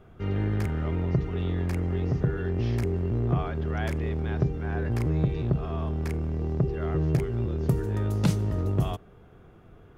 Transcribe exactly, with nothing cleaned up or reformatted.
For almost twenty years of research, uh, derived it mathematically. Um, there are formulas for this. Uh,